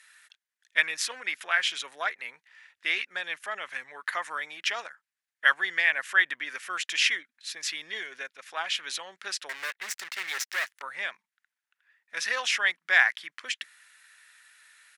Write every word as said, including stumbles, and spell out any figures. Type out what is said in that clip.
And in so many flashes of lightning, the eight men in front of him were covering each other, every man afraid to be the first to shoot, since he knew that the flash of his own pistol meant instantaneous death for him. As Hale shrank back, he pushed